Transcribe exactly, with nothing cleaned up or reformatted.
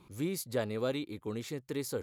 वीस जानेवारी एकुणीशें त्रेसठ